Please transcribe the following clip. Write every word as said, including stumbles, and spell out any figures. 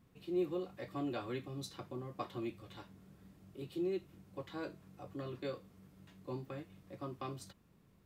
এইখিনি হল এখন গাহৰি ফাৰ্ম স্থাপনৰ প্ৰাথমিক কথা এইখিনি কথা আপোনালোকে গম পায় এখন ফাৰ্ম